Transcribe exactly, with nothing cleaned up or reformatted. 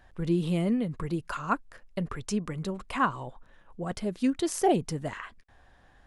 Pretty hen and pretty cock and pretty brindled cow, what have you to say to that?"